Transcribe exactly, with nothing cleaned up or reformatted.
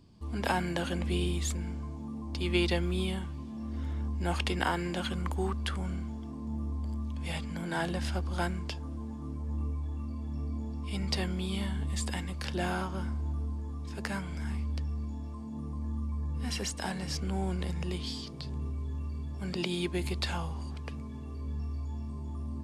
und anderen Wesen, die weder mir noch den anderen gut tun, werden nun alle verbrannt. Hinter mir ist eine klare Vergangenheit. Es ist alles nun in Licht und Liebe getaucht.